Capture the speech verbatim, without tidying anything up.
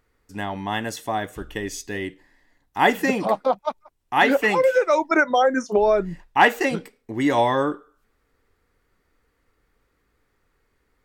Now minus five for K-State. I think. I think. How did it open at minus one? I think we are.